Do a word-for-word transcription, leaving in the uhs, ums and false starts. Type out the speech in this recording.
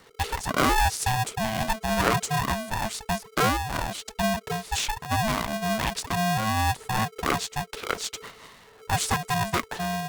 The only sentiment that matters is almost ambition that makes the need for extra taste or something of that kind.